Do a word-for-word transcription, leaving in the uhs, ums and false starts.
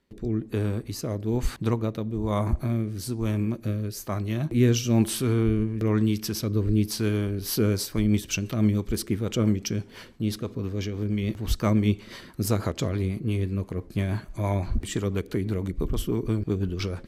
Pól i sadów. Droga ta była w złym stanie. Jeżdżąc rolnicy, sadownicy ze swoimi sprzętami, opryskiwaczami czy niskopodwoziowymi wózkami zahaczali niejednokrotnie o środek tej drogi. Po prostu były duże